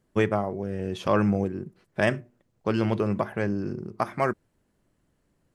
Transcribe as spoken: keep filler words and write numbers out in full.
نويبع وشرم وال... فاهم، كل مدن البحر الأحمر